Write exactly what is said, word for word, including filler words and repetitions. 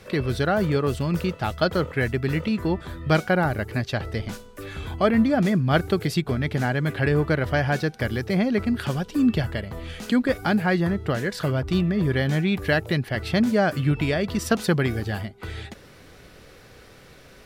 के वज़रा यूरोज़ोन की ताकत और क्रेडिबिलिटी को बरकरार रखना चाहते हैं। और इंडिया में मर्द तो किसी कोने किनारे में खड़े होकर रफ़ाए हाजत कर लेते हैं, लेकिन ख़वातीन क्या करें, क्योंकि अनहाइजेनिक टॉयलेट्स ख़वातीन में यूरिनरी ट्रैक्ट इन्फेक्शन या यूटीआई की सबसे बड़ी वजह हैं।